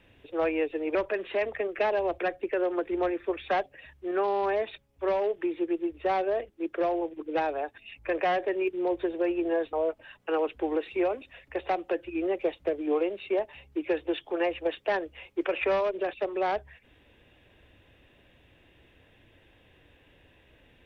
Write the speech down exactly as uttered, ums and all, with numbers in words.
les noies a nivell. Pensem que encara la pràctica del matrimoni forçat no és prou visibilitzada ni prou abordada, que encara tenim moltes veïnes en les poblacions que estan patint aquesta violència i que es desconeix bastant. I per això ens ha semblat